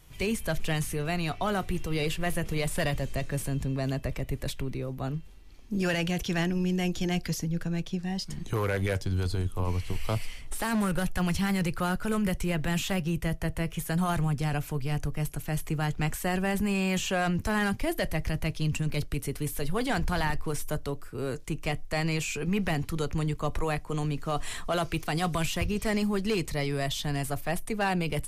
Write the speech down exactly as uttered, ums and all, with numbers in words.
Taste of Transylvania alapítója és vezetője, szeretettel köszöntünk benneteket itt a stúdióban. Jó reggelt kívánunk mindenkinek, köszönjük a meghívást. Jó reggelt, üdvözöljük a hallgatókat. Számolgattam, hogy hányadik alkalom, de ti ebben segítettetek, hiszen harmadjára fogjátok ezt a fesztivált megszervezni, és um, talán a kezdetekre tekintsünk egy picit vissza, hogy hogyan találkoztatok uh, ti ketten, és miben tudott mondjuk a Proeconomica alapítvány abban segíteni, hogy létrejöhessen ez a fesztivál. Még egyszer